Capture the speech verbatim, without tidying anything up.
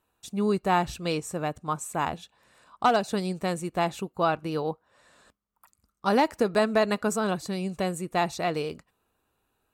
nyújtás, mélyszövet masszázs, alacsony intenzitású kardió. A legtöbb embernek az alacsony intenzitás elég.